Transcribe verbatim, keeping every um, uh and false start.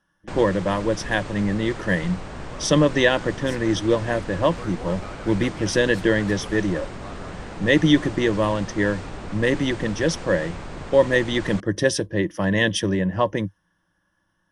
report about what's happening in the Ukraine. Some of the opportunities we'll have to help people will be presented during this video. Maybe you could be a volunteer, maybe you can just pray, or maybe you can participate financially in helping